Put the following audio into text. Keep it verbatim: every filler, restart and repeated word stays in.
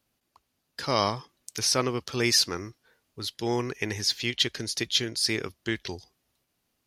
Carr, the son of a policeman, was born in his future constituency of Bootle.